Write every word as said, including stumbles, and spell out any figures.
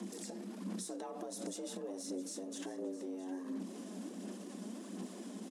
So Dalpa's position is it's enshrined in the uh,